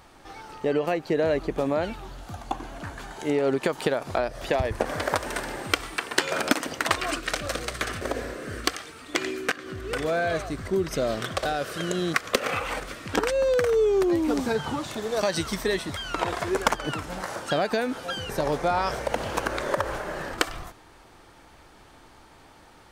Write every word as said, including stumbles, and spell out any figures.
Il y a le rail qui est là, là qui est pas mal. Et euh, le curb qui est là. Ah, Pierre arrive. Ouais, c'était cool ça. Ah, fini. Ouh. Comme ça accroche, je fais des merdes. Ah, j'ai kiffé la chute. Ça va quand même? Ça repart.